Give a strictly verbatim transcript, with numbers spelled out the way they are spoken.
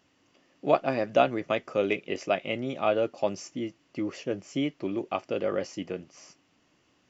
what I have done with my colleagues is like any other constituency to look after the residents